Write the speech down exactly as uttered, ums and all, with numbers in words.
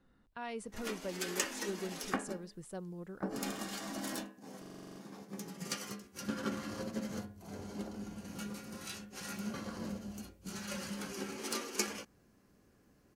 I suppose by your looks you're going to take service with some lord or other.